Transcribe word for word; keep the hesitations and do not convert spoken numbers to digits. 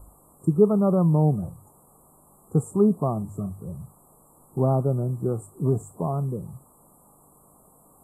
to give another moment, to sleep on something, rather than just responding.